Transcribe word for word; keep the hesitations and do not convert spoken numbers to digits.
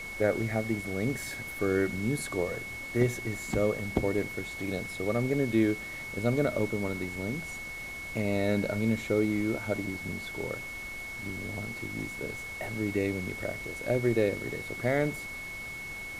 that we have these links for MuseScore. This is so important for students. So what I'm going to do is I'm going to open one of these links, and I'm going to show you how to use MuseScore. You want to use this every day when you practice. Every day, every day. So parents,